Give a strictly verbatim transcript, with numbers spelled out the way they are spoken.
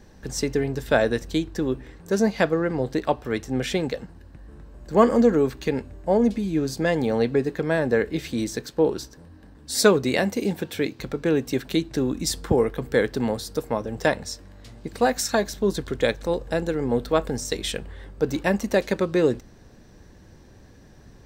considering the fact that K two doesn't have a remotely operated machine gun. The one on the roof can only be used manually by the commander if he is exposed. So the anti-infantry capability of K two is poor compared to most of modern tanks. It lacks high explosive projectile and a remote weapon station, but the anti-tank capability